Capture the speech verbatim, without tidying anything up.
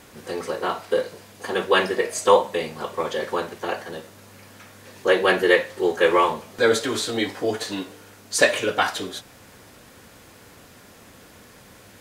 and things like that. But kind of when did it stop being that project? When did that kind of, like when did it all go wrong? There were still some important secular battles.